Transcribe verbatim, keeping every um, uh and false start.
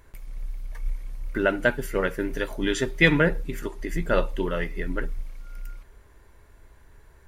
Planta que florece entre julio y septiembre y fructifica de octubre a diciembre.